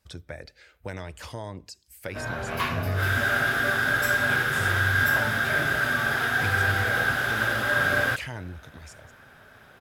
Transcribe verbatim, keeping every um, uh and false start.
out of bed when I can't face myself. Because I can look at myself.